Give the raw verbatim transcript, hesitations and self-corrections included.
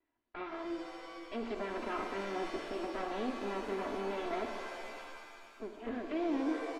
Um, Instagram account for anyone to see the bunnies, and that's what we name it. It's been